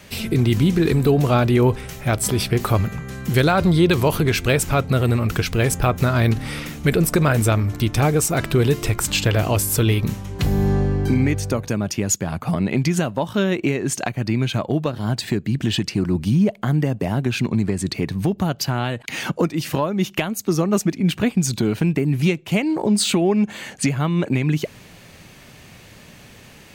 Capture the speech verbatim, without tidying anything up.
In die Bibel im Domradio, herzlich willkommen. Wir laden jede Woche Gesprächspartnerinnen und Gesprächspartner ein, mit uns gemeinsam die tagesaktuelle Textstelle auszulegen. Mit Doktor Matthias Berghorn. In dieser Woche, er ist akademischer Oberrat für biblische Theologie an der Bergischen Universität Wuppertal. Und ich freue mich ganz besonders, mit Ihnen sprechen zu dürfen, denn wir kennen uns schon. Sie haben nämlich